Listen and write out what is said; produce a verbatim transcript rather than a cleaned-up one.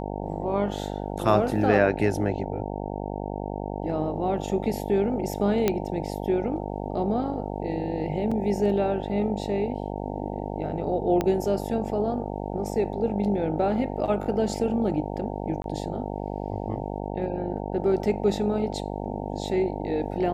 Var. Tatil var veya da, gezme gibi. Ya var, çok istiyorum. İspanya'ya gitmek istiyorum. Ama e, hem vizeler hem şey, yani o organizasyon falan nasıl yapılır bilmiyorum. Ben hep arkadaşlarımla gittim yurt dışına. Hı hı. E, ve böyle tek başıma hiç şey e, plan